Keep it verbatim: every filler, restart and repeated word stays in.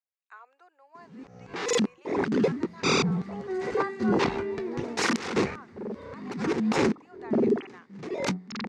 ᱟᱢ ᱫᱚ ᱱᱚᱣᱟ